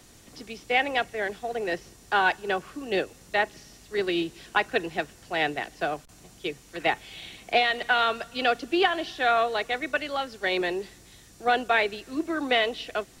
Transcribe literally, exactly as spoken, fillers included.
to be standing up there and holding this, uh, you know, who knew? That's really, I couldn't have planned that, so thank you for that. And, um, you know, to be on a show like Everybody Loves Raymond, run by the uber mensch of